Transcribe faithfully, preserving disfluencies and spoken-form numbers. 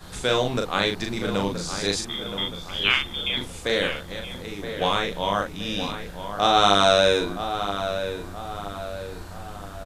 film that I didn't even know existed. Fair, F A Y R E. Uh,